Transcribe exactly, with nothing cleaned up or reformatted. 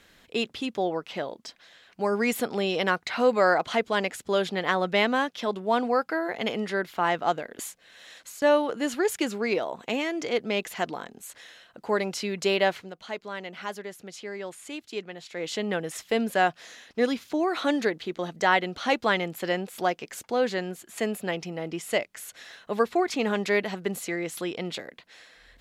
Eight people were killed. More recently, in October, a pipeline explosion in Alabama killed one worker and injured five others. So this risk is real, and it makes headlines. According to data from the Pipeline and Hazardous Materials Safety Administration, known as PHMSA, nearly four hundred people have died in pipeline incidents like explosions since nineteen ninety-six. Over fourteen hundred have been seriously injured.